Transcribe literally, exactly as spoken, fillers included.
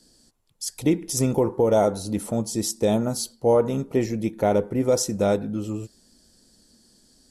Scripts incorporados de fontes externas podem prejudicar a privacidade dos usuários.